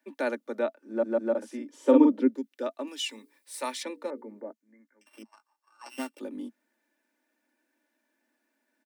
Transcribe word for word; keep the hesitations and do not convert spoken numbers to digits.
ꯇꯥꯔꯛꯄꯗ ꯂꯝ ꯑꯁꯤ ꯁꯃꯨꯗ꯭ꯔꯒꯨꯞꯇ ꯑꯃꯁꯨꯡ ꯁꯥꯁꯪꯀꯒꯨꯝꯕ ꯅꯤꯡꯊꯧꯁꯤꯡꯅ ꯉꯥꯛꯂꯝꯃꯤ꯫